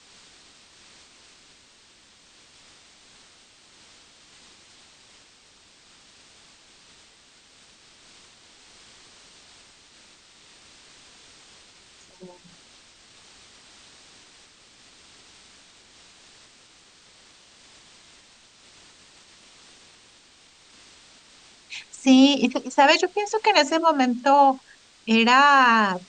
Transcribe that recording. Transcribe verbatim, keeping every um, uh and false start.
Sí, y, fi- y sabes, yo pienso que en ese momento era